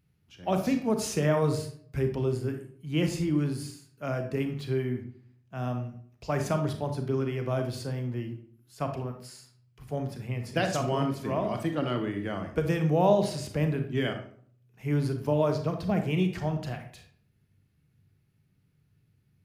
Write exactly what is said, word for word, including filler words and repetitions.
chance? I think what sours people is that, yes, he was uh, deemed to um, play some responsibility of overseeing the supplements, performance enhancing That's supplements one thing. Role. I think I know where you're going. But then while suspended, yeah, he was advised not to make any contact